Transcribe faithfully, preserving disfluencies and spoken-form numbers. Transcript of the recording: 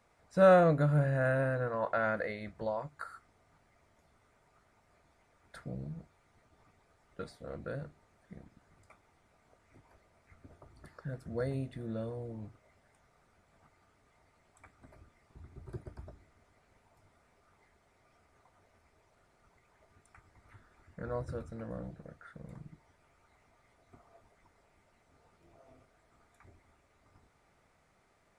So go ahead and I'll add a block tool just a bit. That's way too low. And also it's in the wrong direction.